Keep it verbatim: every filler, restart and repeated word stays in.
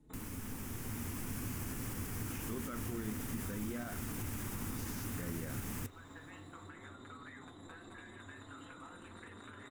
Что такое китая? Китая.